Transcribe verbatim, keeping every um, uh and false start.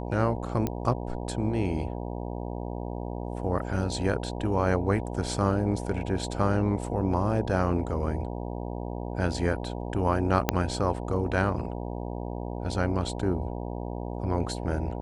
Now come up to me, for as yet do I await the signs that it is time for my down-going. As yet do I not myself go down, as I must do amongst men.